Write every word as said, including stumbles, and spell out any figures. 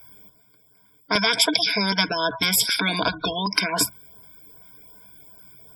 I've actually heard about this from a Gold Cast